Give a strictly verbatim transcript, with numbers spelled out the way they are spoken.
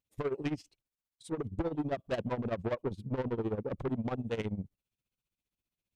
for at least sort of building up that moment of what was normally a, a pretty mundane